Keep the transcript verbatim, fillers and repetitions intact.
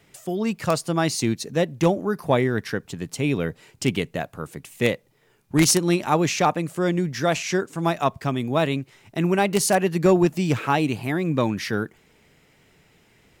fully customized suits that don't require a trip to the tailor to get that perfect fit. Recently, I was shopping for a new dress shirt for my upcoming wedding, and when I decided to go with the Hyde herringbone shirt,